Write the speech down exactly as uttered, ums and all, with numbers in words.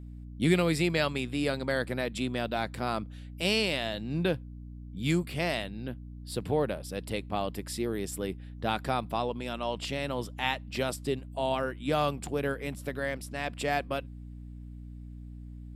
You can always email me, the young american at gmail dot com, and you can support us at take politics seriously dot com. Follow me on all channels at Justin R. Young, Twitter, Instagram, Snapchat, but